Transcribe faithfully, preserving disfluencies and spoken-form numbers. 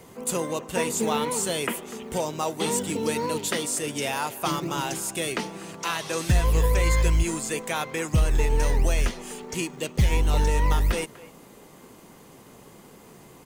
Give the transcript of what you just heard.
To a place where I'm safe. Pour my whiskey with no chaser, yeah, I find my escape. I don't ever face the music, I've been running away. Peep the pain all in my face.